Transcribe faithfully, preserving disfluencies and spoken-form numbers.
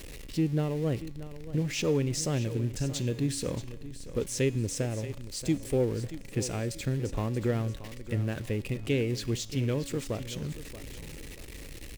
He did not alight, nor show any sign of an intention to do so, but sate in the saddle, stooped forward, his eyes turned upon the ground, in that vacant gaze which denotes reflection.